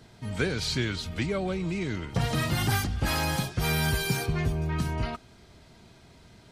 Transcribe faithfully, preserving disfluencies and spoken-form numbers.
This is V O A News.